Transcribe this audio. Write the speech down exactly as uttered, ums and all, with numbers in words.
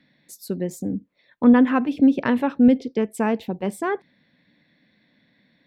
zu wissen. Und dann habe ich mich einfach mit der Zeit verbessert.